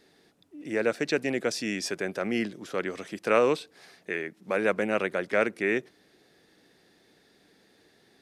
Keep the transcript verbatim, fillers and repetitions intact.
Y a la fecha tiene casi setenta mil usuarios registrados. Eh, vale la pena recalcar que